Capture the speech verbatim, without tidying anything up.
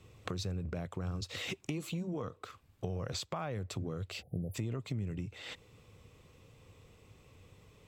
presented backgrounds. If you work or aspire to work in the theater community,